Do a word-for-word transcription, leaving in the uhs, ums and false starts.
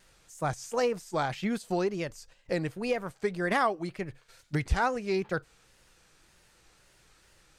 slash slaves slash useful idiots. And if we ever figure it out, we could retaliate or